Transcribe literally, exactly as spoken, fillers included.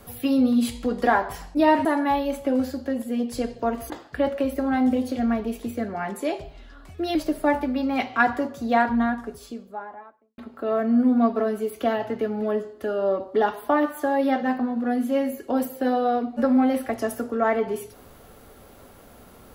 finish pudrat. Iar a mea este o sută zece porți. Cred că este una dintre cele mai deschise nuanțe. Mie este foarte bine atât iarna cât și vara, pentru că nu mă bronzez chiar atât de mult la față, iar dacă mă bronzez o să domolesc această culoare deschisă.